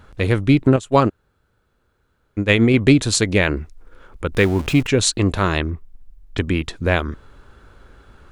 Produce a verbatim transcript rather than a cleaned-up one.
They have beaten us once. They may beat us again, but they will teach us in time to beat them.